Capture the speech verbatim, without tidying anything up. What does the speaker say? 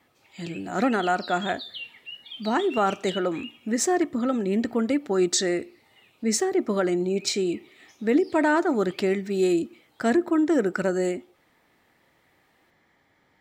எல்லாரும் நல்லா இருக்காக. வாய் வார்த்தைகளும் விசாரிப்புகளும் நீண்டு கொண்டே போயிற்று. விசாரிப்புகளின் நீட்சி வெளிப்படாத ஒரு கேள்வியை கருக்கொண்டு இருக்கிறது.